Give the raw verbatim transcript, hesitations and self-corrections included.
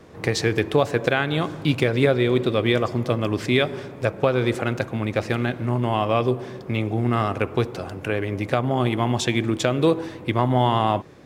que se detectó hace tres años y que a día de hoy todavía la Junta de Andalucía, después de diferentes comunicaciones, no nos ha dado ninguna respuesta. Reivindicamos y vamos a seguir luchando y vamos a